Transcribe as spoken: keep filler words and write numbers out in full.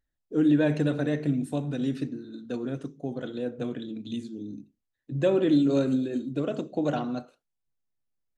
قول لي بقى كده، فريقك المفضل ايه في الدوريات الكبرى اللي هي الدوري الانجليزي وال... الدوري ال... ال- الدوريات الكبرى عامة.